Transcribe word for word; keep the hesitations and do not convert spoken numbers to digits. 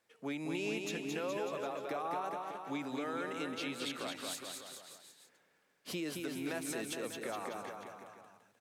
We need to know about God. We learn in Jesus Christ. He is the message of God.